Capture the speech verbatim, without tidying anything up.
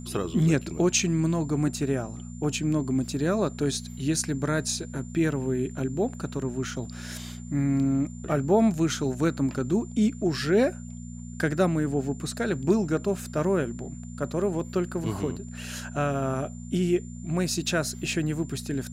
сразу Нет, закинуть? Очень много материала. Очень много материала. То есть, если брать первый альбом, который вышел, альбом вышел в этом году, и уже, когда мы его выпускали, был готов второй альбом, который вот только выходит. Угу. И мы сейчас еще не выпустили